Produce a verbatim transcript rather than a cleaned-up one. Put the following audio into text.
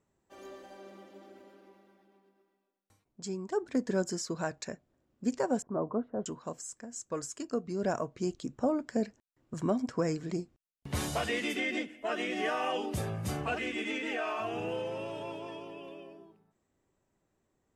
Dzień dobry, drodzy słuchacze. Witam Was Małgosia Żuchowska z Polskiego Biura Opieki Polker w Mount Waverly.